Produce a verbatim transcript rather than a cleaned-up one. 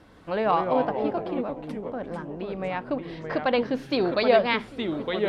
เลยเหรอเออแต่พี่ก็คิดแบบเปิดหลังดีไหมอะคือคือประเด็นคือสิวก็เยอะไงสิวก็เยอะ